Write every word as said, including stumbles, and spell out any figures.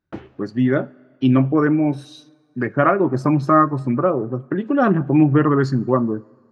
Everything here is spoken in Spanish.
pues vida y no podemos dejar algo que estamos tan acostumbrados. Las películas las podemos ver de vez en cuando,